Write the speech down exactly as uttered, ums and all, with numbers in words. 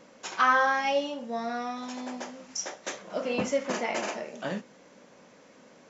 I want okay you say first then I tell you